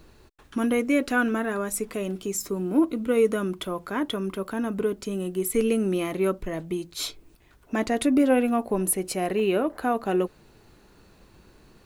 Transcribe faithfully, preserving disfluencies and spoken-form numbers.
Mondo idhi e taon mar Awasi ka in Kisumu, ibiro idho mtoka to mtokano biro ting'i gi siling mia ariyo prabich. Matatu biro ringo kuom seche ariyo ka okalo